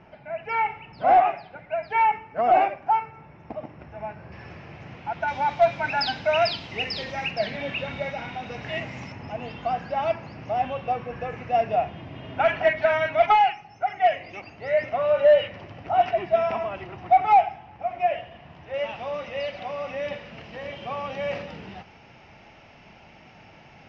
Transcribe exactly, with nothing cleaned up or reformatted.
आता वापस पडल्यानंतर एक ते चार दहीने जम जायचा हाणा जाते आणि पाच ते आठ बायमोत धाव दौड जायचा लट सेक्शन वापस समजे एक हो एक लट सेक्शन वापस समजे एक हो एक हो एक एक हो एक